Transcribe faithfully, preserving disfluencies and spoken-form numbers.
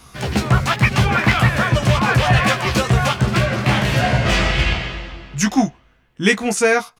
Du coup, les concerts,